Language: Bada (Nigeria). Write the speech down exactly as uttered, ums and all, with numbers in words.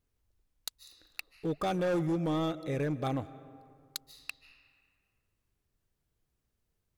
Okaneo yuma erembano.